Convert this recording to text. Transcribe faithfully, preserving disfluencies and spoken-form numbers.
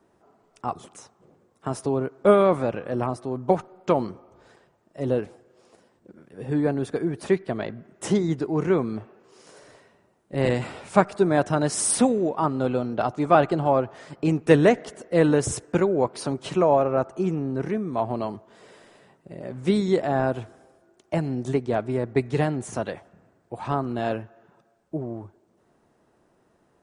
allt. Han står över, eller han står bortom, eller hur jag nu ska uttrycka mig, tid och rum. Eh, faktum är att han är så annorlunda att vi varken har intellekt eller språk som klarar att inrymma honom. Eh, vi är ändliga, vi är begränsade, och han är